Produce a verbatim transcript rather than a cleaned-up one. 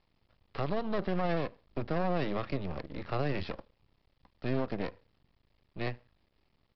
頼んだ手前、歌わないわけにはいかないでしょ。というわけで、ね。